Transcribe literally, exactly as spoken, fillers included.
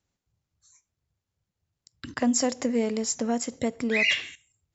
концерт велес двадцать пять лет